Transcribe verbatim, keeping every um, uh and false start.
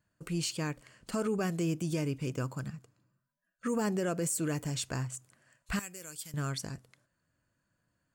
پیش کرد تا روبنده دیگری پیدا کند. روبنده را به صورتش بست. پرده را کنار زد.